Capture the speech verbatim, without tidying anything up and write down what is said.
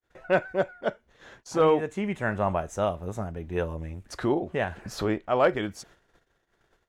So I mean, the T V turns on by itself. That's not a big deal. I mean, it's cool. Yeah, it's sweet. I like it. It's